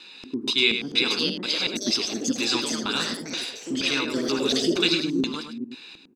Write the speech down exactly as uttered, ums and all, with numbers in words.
Pierre, Pierre, des enfants, des enfants, Pierre, président.